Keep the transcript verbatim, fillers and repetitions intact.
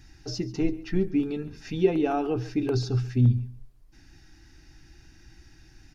Universität Tübingen vier Jahre Philosophie.